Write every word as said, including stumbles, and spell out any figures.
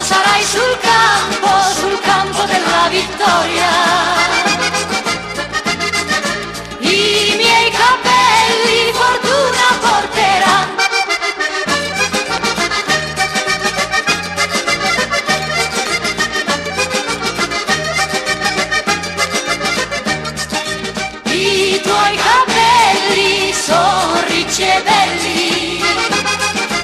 Sarai sul campo, sul campo della vittoria. I miei capelli fortuna porteranno. I tuoi capelli sono ricci e belli.